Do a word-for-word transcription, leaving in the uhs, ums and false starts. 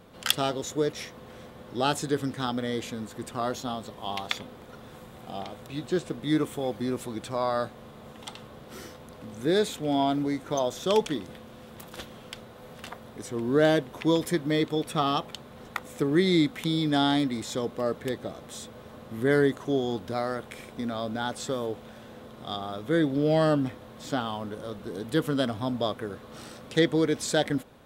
toggle switch, lots of different combinations. Guitar sounds awesome. Uh, just a beautiful, beautiful guitar. This one we call Soapy. It's a red quilted maple top, three P ninety soap bar pickups. Very cool, dark, you know, not so, uh, very warm sound, uh, different than a humbucker. Capable with its second